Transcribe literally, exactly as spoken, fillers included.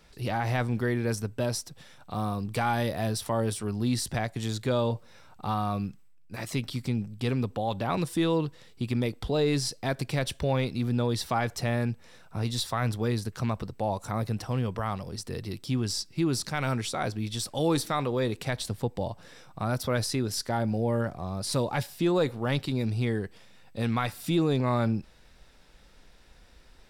Yeah, I have him graded as the best um, guy as far as release packages go. Um, I think you can get him the ball down the field. He can make plays at the catch point, even though he's five ten. Uh, he just finds ways to come up with the ball, kind of like Antonio Brown always did. He, he was he was kind of undersized, but he just always found a way to catch the football. Uh, that's what I see with Sky Moore. Uh, so I feel like ranking him here, and my feeling on